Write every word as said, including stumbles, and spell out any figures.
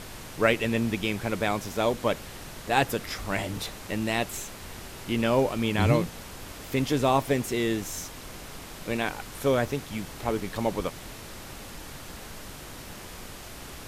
right? And then the game kind of balances out, but that's a trend. And that's, you know, I mean, mm-hmm. I don't, Finch's offense is, I mean, I, Phil, I think you probably could come up with a